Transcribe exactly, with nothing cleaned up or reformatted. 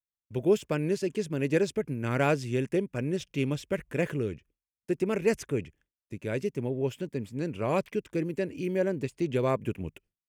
بہٕ گوس پننس أکس منیجرس پیٹھ ناراض ییٚلہ تٔمۍ پننس ٹیمس پیٹھ کرٛیکھ لٲج تہٕ تمن ریژھٕ کٔڈۍ تکیاز تمو اوس نہٕ تٔمۍ سٕنٛدین راتھ کیُت کٔرۍ مٕتین ای میلن دستی جواب دیُتمت۔